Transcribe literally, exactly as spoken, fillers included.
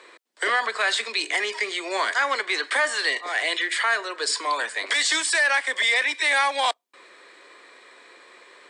Remember, class, you can be anything you want. I want to be the president. Oh, Andrew, try a little bit smaller things. Bitch, you said I could be anything I want.